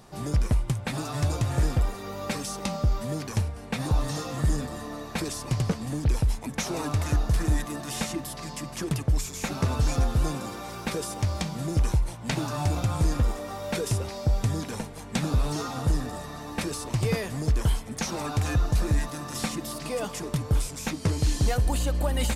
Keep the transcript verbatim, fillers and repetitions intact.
Mundo, mundo, pussy, mundo, mundo, pussy, mundo. I'm trying to get paid and this shit's get you killed. What's your shit on me? Mundo, pussy, mundo, mundo, mundo, pussy, mundo, mundo, mundo, pussy, mundo. I'm trying to get paid and this shit's get you killed. What's your shit on me? Niangushe kwenye